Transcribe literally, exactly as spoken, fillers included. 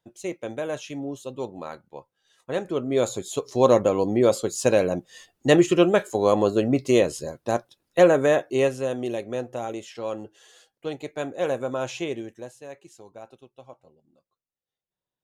szépen belesimulsz a dogmákba. Ha nem tudod, mi az, hogy forradalom, mi az, hogy szerelem, nem is tudod megfogalmazni, hogy mit érzel. Tehát eleve érzelmileg, mentálisan, tulajdonképpen eleve már sérült leszel, kiszolgáltatott a hatalomnak.